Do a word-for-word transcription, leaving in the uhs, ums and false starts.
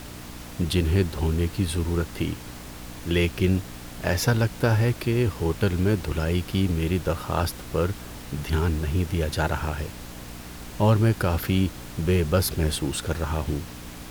जिन्हें धोने की ज़रूरत थी, लेकिन ऐसा लगता है कि होटल में धुलाई की मेरी दरख्वास्त पर ध्यान नहीं दिया जा रहा है और मैं काफ़ी बेबस महसूस कर रहा हूँ।